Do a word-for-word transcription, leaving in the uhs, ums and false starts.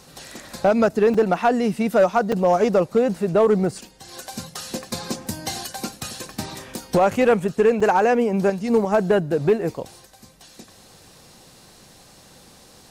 أما الترند المحلي، فيفا يحدد مواعيد القيد في الدوري المصري. وأخيرا في الترند العالمي، انفانتينو مهدد بالإيقاف.